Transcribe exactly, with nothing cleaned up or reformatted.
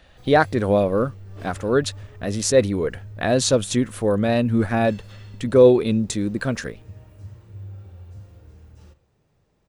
He acted, however, afterwards, as he said he would, as substitute for a man who had to go into the country.